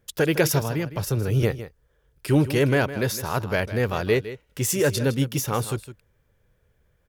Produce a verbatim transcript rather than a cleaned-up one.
طریقہ سواریاں پسند نہیں ہیں کیونکہ میں اپنے ساتھ بیٹھنے والے کسی اجنبی کی سانسوں